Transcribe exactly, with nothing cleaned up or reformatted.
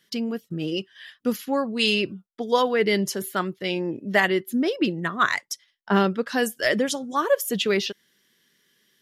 with me before we blow it into something that it's maybe not, uh, because there's a lot of situations